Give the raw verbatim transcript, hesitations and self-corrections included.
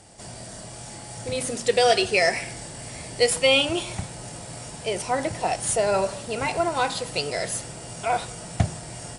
We need some stability here. This thing is hard to cut, so you might want to watch your fingers. Ugh.